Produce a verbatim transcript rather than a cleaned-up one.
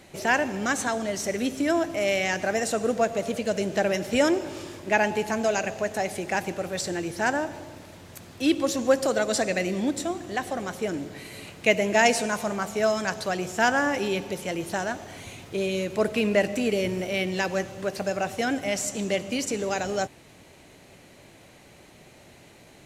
Más aún el servicio eh, a través de esos grupos específicos de intervención, garantizando la respuesta eficaz y profesionalizada. Y, por supuesto, otra cosa que pedís mucho, la formación. Que tengáis una formación actualizada y especializada, eh, porque invertir en, en la, vuestra preparación es invertir, sin lugar a dudas.